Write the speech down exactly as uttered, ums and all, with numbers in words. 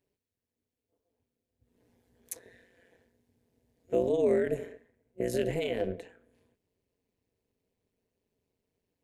The Lord is at hand.